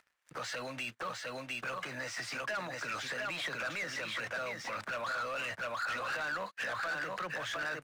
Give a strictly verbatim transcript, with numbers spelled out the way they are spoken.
Dos segunditos, segunditos, pero que necesitamos que los servicios también sean prestados por los trabajadores, trabajadores, la parte proporcional